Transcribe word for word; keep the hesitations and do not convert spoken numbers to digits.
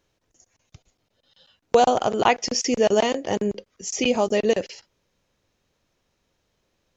Well, I'd like to see their land and see how they live.